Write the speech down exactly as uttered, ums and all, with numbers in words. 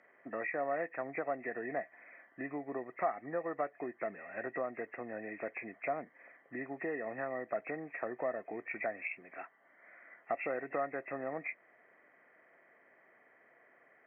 러시아와의 경제관계로 인해 미국으로부터 압력을 받고 있다며 에르도안 대통령의 이 같은 입장은 미국의 영향을 받은 결과라고 주장했습니다. 앞서 에르도안 대통령은